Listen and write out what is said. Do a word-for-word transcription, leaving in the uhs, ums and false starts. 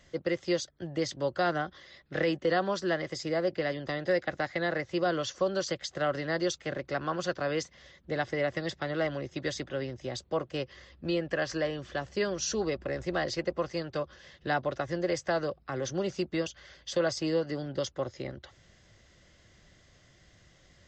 de precios desbocada, reiteramos la necesidad de que el Ayuntamiento de Cartagena reciba los fondos extraordinarios que reclamamos a través de la Federación Española de Municipios y Provincias, porque mientras la inflación sube por encima del siete por ciento, la aportación del Estado a los municipios solo ha sido de un dos por ciento.